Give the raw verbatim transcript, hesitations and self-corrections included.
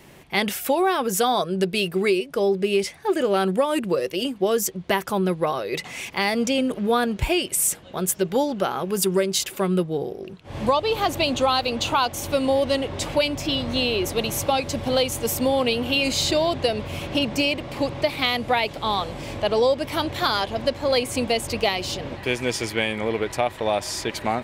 And four hours on, the big rig, albeit a little unroadworthy, was back on the road and in one piece once the bull bar was wrenched from the wall. Robbie has been driving trucks for more than twenty years. When he spoke to police this morning, he assured them he did put the handbrake on. That'll all become part of the police investigation. Business has been a little bit tough the last six months.